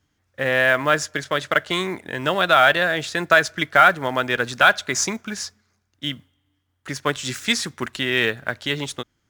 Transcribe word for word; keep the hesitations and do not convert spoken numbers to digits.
É, mas principalmente para quem não é da área, a gente tentar explicar de uma maneira didática e simples, e principalmente difícil, porque aqui a gente não